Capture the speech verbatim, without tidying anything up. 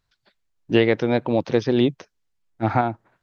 Llegué a tener como tres Elite. Ajá.